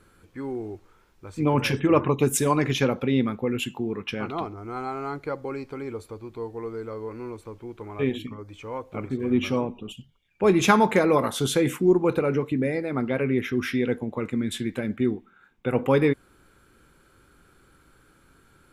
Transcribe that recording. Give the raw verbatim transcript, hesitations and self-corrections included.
più la Non c'è più sicurezza. la protezione che c'era prima, quello è sicuro, Ma no, certo. non hanno anche abolito lì lo statuto, quello dei lavori, non lo statuto, ma Sì, sì, l'articolo diciotto, mi l'articolo sembra, no? diciotto, sì. Poi diciamo che allora, se sei furbo e te la giochi bene, magari riesci a uscire con qualche mensilità in più, però poi devi